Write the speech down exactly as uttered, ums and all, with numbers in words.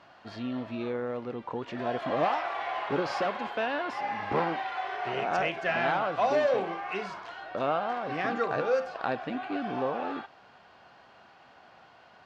Zion Vieira, a little coaching got it from. Oh, little self-defense. Boom. Big uh, takedown. Oh, big. is uh, Leandro hurt? I, I think he had Lloyd.